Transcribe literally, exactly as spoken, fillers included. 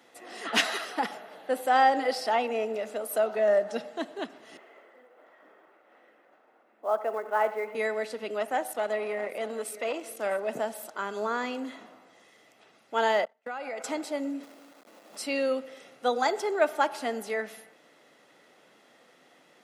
The sun is shining. It feels so good. Welcome. We're glad you're here worshiping with us, whether you're in the space or with us online. I want to draw your attention to the Lenten reflections you're